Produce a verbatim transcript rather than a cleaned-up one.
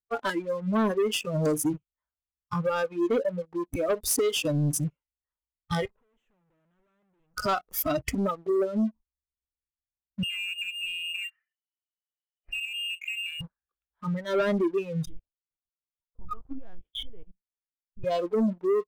Ari omwe aha beeshingizi ababaire omu group ya Obsessions arikweshongora n'abandi nka Fatuma Gulam hamwe n'abandi baingi kwonka ku yaahikire yaaruga omu group